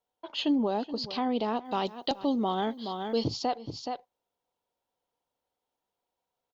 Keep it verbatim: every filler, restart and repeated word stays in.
Construction work was carried out by Doppelmayr with Sep.